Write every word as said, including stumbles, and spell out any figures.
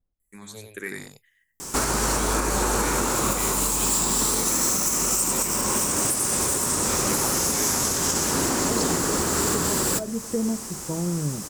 hicimos entre varios temas que son